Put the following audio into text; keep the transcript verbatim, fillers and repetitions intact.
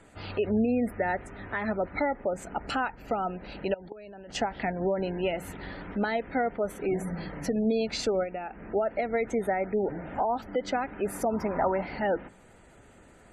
It means that I have a purpose apart from, you know, going on the track and running. Yes, my purpose is to make sure that whatever it is I do off the track is something that will help